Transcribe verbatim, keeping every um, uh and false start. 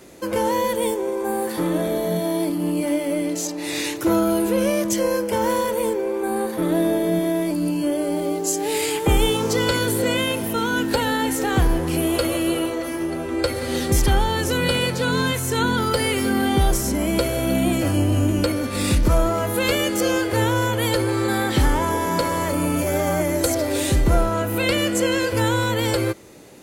God in the highest, glory to God in the highest. Angels sing for Christ our King. Stars rejoice, so we will sing. Glory to God in the highest. Glory to God in